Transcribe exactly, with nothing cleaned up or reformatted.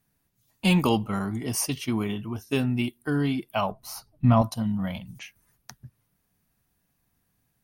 Engelberg is situated within the Uri Alps mountain range.